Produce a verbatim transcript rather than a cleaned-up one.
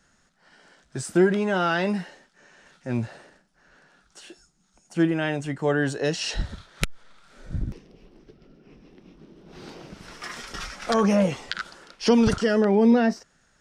It's thirty-nine and thirty-nine and three quarters ish. Okay, show me the camera one last